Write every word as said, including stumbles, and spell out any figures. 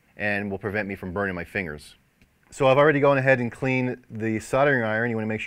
and will prevent me from burning my fingers. So I've already gone ahead and cleaned the soldering iron. You want to make